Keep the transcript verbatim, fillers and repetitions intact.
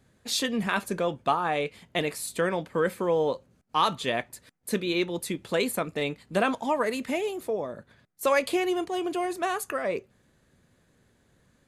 shouldn't have to go buy an external peripheral object to be able to play something that I'm already paying for. So I can't even play Majora's Mask right.